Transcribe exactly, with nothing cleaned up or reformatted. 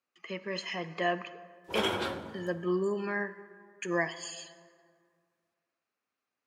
The papers had dubbed it the Bloomer Dress.